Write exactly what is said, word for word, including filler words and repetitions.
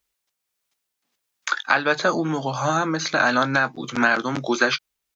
البته اون موقع‌ها هم مثل الان نبود، مردم گذشت